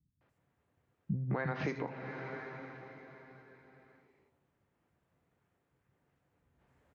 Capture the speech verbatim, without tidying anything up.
Bueno, sí, po.